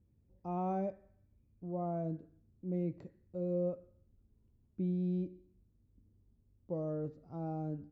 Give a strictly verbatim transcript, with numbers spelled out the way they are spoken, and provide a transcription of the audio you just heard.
I would make a pea bird and